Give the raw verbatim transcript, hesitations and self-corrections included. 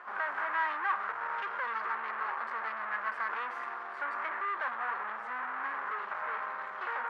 おかずないの結構長めのお袖の長さです。そしてフードも水になっていて結構